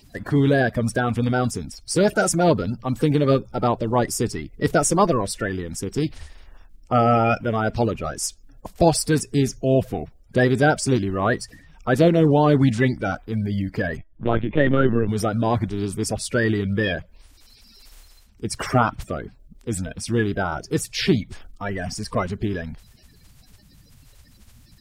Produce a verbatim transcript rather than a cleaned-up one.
Cool air comes down from the mountains. So if that's Melbourne, I'm thinking about, about the right city. If that's some other Australian city, uh, then I apologise. Foster's is awful. David's absolutely right. I don't know why we drink that in the U K. Like, it came over and was like marketed as this Australian beer. It's crap though, isn't it? It's really bad. It's cheap, I guess, is quite appealing.